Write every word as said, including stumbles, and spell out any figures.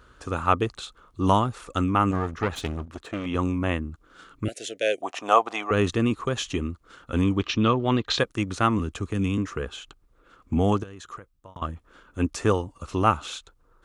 to the habits, life, and manner of dressing of the two young men, matters about which nobody raised any question, and in which no one except the examiner took any interest. More days crept by, until, at last,